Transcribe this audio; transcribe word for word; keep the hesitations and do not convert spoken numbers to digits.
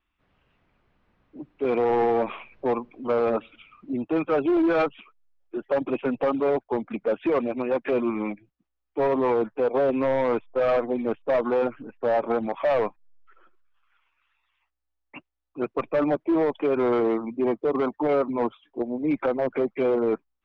pero por las intensas lluvias están presentando complicaciones, ¿no? Ya que el, todo el terreno está algo inestable, está remojado. Es por tal motivo que el director del C U E R nos comunica, ¿no?, que hay que